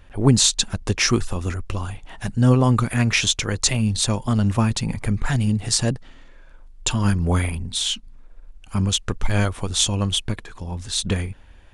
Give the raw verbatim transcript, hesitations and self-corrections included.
I winced at the truth of the reply, and no longer anxious to retain so uninviting a companion, he said, "Time wanes. I must prepare for the solemn spectacle of this day.